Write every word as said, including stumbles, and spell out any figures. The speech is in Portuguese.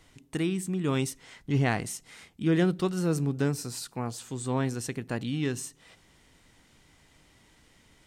três milhões de reais. E olhando todas as mudanças com as fusões das secretarias